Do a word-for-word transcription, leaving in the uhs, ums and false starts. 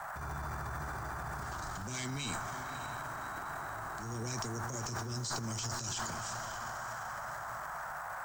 By me. You will write a report at once to Marshal Tashkov.